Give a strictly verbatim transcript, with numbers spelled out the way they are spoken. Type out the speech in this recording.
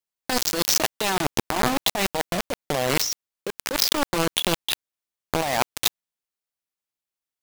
As they sat down at the long table in the place, the crystal merchant laughed.